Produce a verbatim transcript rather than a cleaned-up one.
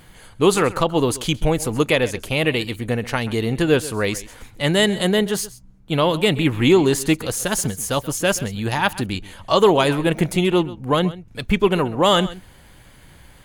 Those are a couple of those key points to look at as a candidate if you're going to try and get into this race. And then, and then just, you know, again, be realistic assessment, self-assessment. You have to be. Otherwise, we're going to continue to run, people are going to run